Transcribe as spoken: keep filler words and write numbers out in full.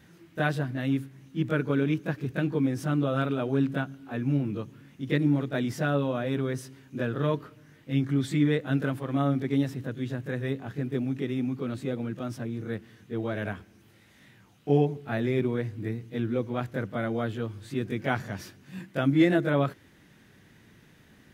tallas naif hipercoloristas que están comenzando a dar la vuelta al mundo y que han inmortalizado a héroes del rock e inclusive han transformado en pequeñas estatuillas tres D a gente muy querida y muy conocida como el Panza Aguirre de Guarará, o al héroe del blockbuster paraguayo Siete Cajas. También ha trabajado